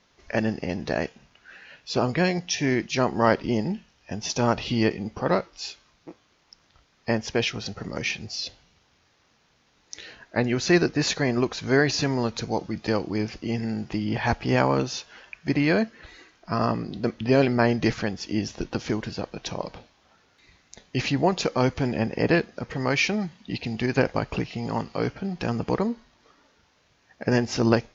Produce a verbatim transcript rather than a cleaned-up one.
and an end date. So I'm going to jump right in and start here in products and specials and promotions. And you'll see that this screen looks very similar to what we dealt with in the happy hours video. Um, the, the only main difference is that the filter's up the top. If you want to open and edit a promotion, you can do that by clicking on Open down the bottom and then select